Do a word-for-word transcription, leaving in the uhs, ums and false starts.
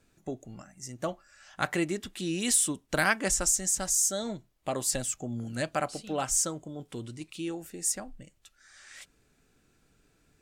um pouco mais. Então, acredito que isso traga essa sensação para o senso comum, né? Para a população Sim. como um todo, de que houve esse aumento.